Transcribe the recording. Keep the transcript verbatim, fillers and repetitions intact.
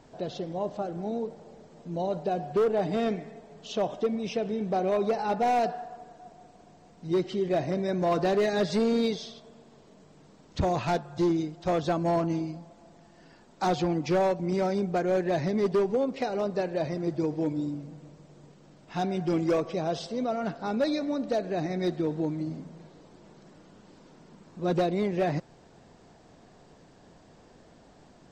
دست ما فرمود ما در دو رحم ساخته میشویم برای ابد. یکی رحم مادر عزیز تا حدی، تا زمانی، از اونجا میاییم برای رحم دوم که الان در رحم دومیم. همین دنیا که هستیم الان همه من در رحم دومیم و در این رحم